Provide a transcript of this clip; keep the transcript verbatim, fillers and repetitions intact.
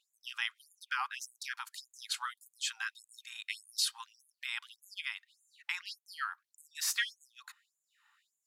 they ruled about as the type of complex rotation that E D A S will be able to investigate. A linear stereonuke